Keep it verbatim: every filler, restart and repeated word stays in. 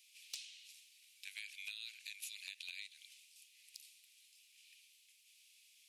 De weg naar en van het lijden.